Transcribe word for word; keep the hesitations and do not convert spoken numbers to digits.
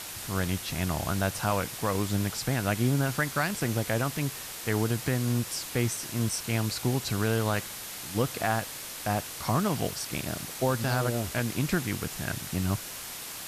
for any channel, and that's how it grows and expands. Like even that Frank Grimes thing, like I don't think there would have been space in Scam School to really like look at that carnival scam or to have a, an interview with him, you know.